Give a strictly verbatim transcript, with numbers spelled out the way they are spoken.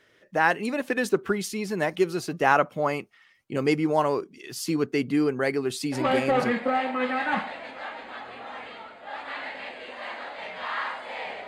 that, even if it is the preseason, that gives us a data point. You know, maybe you want to see what they do in regular season games.